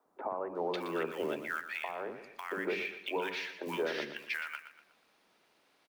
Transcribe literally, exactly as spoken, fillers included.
entirely Northern European, Irish, English, Welsh and German.